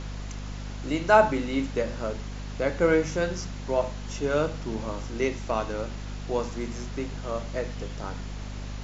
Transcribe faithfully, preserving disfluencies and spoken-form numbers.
Linda believed that her decorations brought cheer to her late father who was visiting her at the time.